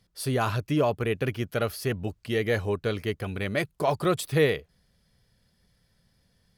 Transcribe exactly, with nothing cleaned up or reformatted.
سیاحتی آپریٹر کی طرف سے بک کیے گئے ہوٹل کے کمرے میں کاکروچ تھے۔